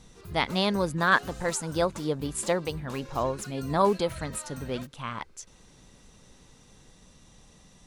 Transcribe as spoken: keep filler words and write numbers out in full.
That Nan was not the person guilty of disturbing her repose made no difference to the big cat.